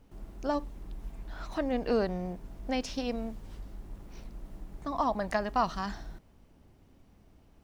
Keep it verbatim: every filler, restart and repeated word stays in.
แล้วคนอื่นๆในทีมต้องออกเหมือนกันหรือเปล่าคะ